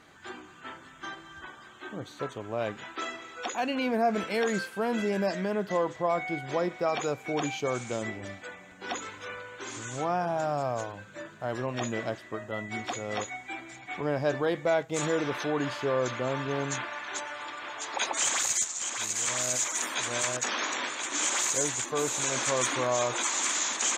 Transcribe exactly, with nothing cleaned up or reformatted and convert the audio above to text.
You're such a lag. I didn't even have an Ares Frenzy, and that Minotaur proc just wiped out that forty shard dungeon. Wow. Alright, we don't need no expert dungeon, so we're going to head right back in here to the forty shard dungeon. That, that. There's the first Minotaur proc.